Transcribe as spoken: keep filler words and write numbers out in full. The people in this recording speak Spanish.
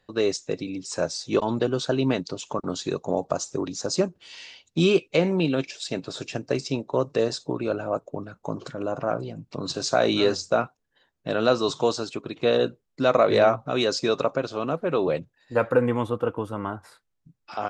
de esterilización de los alimentos conocido como pasteurización. Y en mil ochocientos ochenta y cinco descubrió la vacuna contra la rabia. Entonces ahí Ah, está. Eran las dos cosas. Yo creí que la rabia sí. había sido otra persona, pero bueno. Ya aprendimos otra cosa más.